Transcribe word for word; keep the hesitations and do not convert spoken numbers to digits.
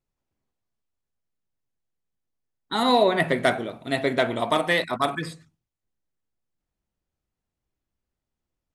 Ah, oh, un espectáculo, un espectáculo. Aparte, aparte